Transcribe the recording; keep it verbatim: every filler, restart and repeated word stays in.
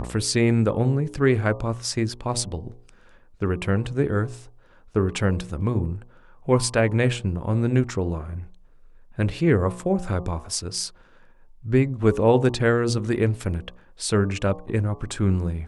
foreseen the only three hypotheses possible: the return to the Earth, the return to the Moon, or stagnation on the neutral line. And here a fourth hypothesis, big with all the terrors of the infinite, surged up inopportunely.